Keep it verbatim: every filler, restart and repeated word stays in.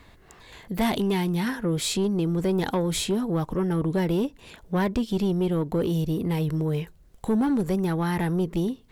Thaa inyanya rũcinĩ mũthenya o ũcio gwakorwo na ũrugarĩ wa digrii mĩrongo ĩrĩ na ĩmwe. Kuma mũthenya wa Aramithi